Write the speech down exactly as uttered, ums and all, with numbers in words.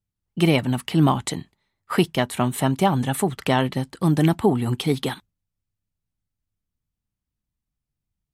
greven av Kilmartin, skickat från femtioandra fotgardet under Napoleonkrigen.